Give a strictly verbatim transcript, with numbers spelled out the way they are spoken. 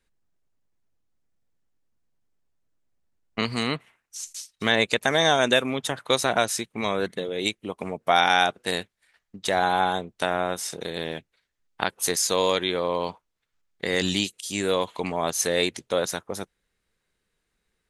Ujú. Me dediqué también a vender muchas cosas así como de, de vehículos, como partes, llantas, eh, accesorios, eh, líquidos como aceite y todas esas cosas.